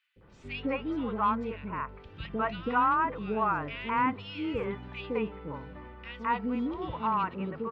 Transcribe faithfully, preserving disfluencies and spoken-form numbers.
Satan was on the attack, but God was and is faithful. As we move on in the book